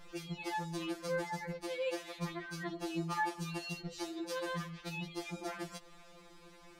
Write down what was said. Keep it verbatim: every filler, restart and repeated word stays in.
Happy birthday, happy birthday, happy birthday.